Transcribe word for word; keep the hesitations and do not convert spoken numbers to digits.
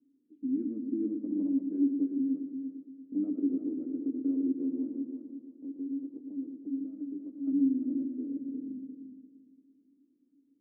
Мирно сидя на саморамашенство мира. Unaprijed za to, dakle, to bi trebalo biti odvojeno. Ovo je nekako fonda za crne dane koji pak namijenjen za neke